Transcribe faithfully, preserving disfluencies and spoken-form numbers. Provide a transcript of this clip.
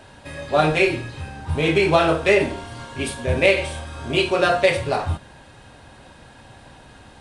One day, maybe one of them is the next Nikola Tesla.